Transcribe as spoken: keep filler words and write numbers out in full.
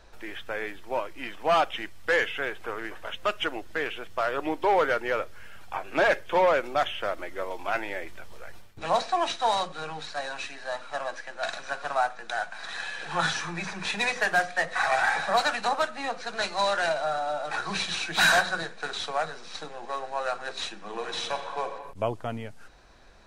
Ti šta je izvla, izvlači pet šest televizija, pa šta će mu pet šest, pa je mu dovoljan jedan. A ne, to je naša megalomanija i tako dalje. Je li ostalo što od Rusa još i za Hrvatske, da, za Hrvate da ulažu? Mislim, čini mi se da ste prodali dobar dio Crne Gore. Uh... Rusi su iskazali interesovanje za Crnu Goru, moram reći, vrlo visoko. Balkan je